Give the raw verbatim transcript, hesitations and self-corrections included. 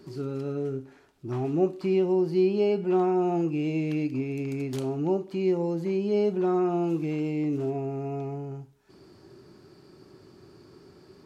Dans mon petit rosier blanc gai, gai, dans mon petit rosier blanc gaiement.